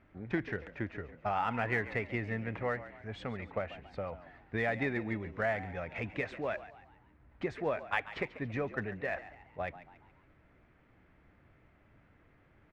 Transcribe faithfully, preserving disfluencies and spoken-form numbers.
Too true, too true. Uh, I'm not here to take his inventory. There's so many questions. So the idea that we would brag and be like, hey, guess what? Guess what? I kicked the Joker to death. Like,